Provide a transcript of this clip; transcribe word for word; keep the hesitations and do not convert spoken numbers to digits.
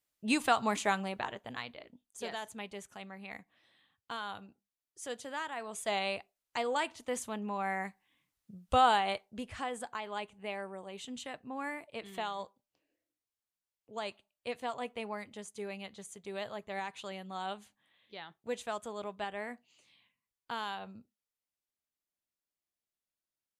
you felt more strongly about it than I did. So yes. That's my disclaimer here. Um, so to that, I will say I liked this one more, but because I like their relationship more, it mm. felt like it felt like they weren't just doing it just to do it. Like they're actually in love. Yeah. Which felt a little better. Um,